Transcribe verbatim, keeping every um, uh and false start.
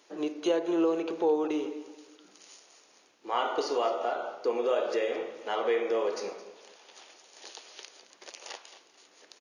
నిత్యాగ్నిలోనికి పోవుడి. Mark సువార్త తొమ్మిదో అధ్యాయం నలభై ఎనిమిదో వచనం.